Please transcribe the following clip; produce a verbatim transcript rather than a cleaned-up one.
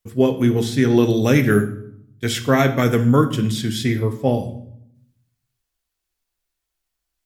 of what we will see a little later, described by the merchants who see her fall.